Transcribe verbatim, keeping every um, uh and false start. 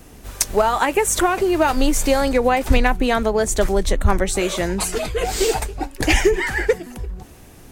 Well, I guess talking about me stealing your wife may not be on the list of legit conversations.